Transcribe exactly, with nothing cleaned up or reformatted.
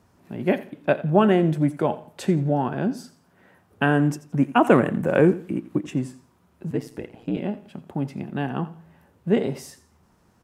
There you go. At one end we've got two wires, and the other end though, which is this bit here, which I'm pointing at now, this